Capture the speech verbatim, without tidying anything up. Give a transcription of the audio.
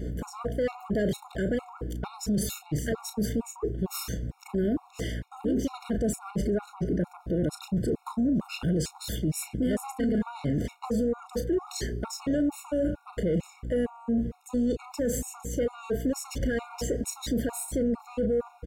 Ne? Und hat das nicht gesagt, ich gedacht, das klingt so komisch, alles fließt. Ja, was ist denn gemeint? Also, das Blut, das Lymphe, okay. Ähm, die interstitielle Flüssigkeit zwischen Fasziengewebe